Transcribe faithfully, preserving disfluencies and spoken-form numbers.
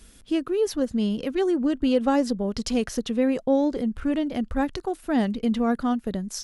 He agrees with me it really would be advisable to take such a very old and prudent and practical friend into our confidence.